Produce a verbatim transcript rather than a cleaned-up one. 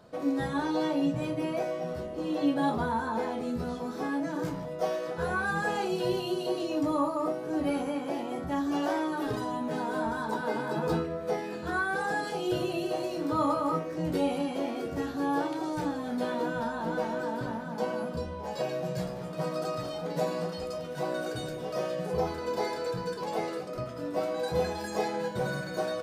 ないでね今まりの花愛をくれた花愛をくれた花